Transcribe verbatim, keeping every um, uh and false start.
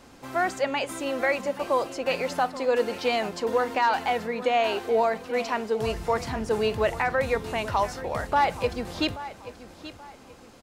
First, it might seem very difficult to get yourself to go to the gym, to work out every day, or three times a week, four times a week, whatever your plan calls for. But if you keep